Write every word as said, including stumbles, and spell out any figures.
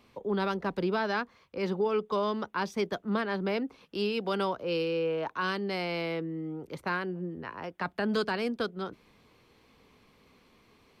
una banca privada, es WorldCom Asset Management, y bueno, eh, han, eh, están captando talento, ¿no?